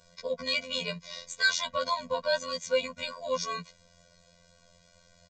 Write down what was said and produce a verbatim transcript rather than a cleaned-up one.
Окна и двери. Старший по дому показывает свою прихожую.